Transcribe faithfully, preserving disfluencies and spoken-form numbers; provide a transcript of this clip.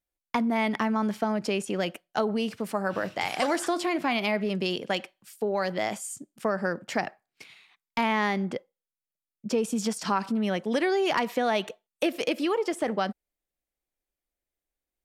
And then I'm on the phone with J C like a week before her birthday. And we're still trying to find an Airbnb like for this, for her trip. And J C's just talking to me like literally, I feel like if if you would have just said one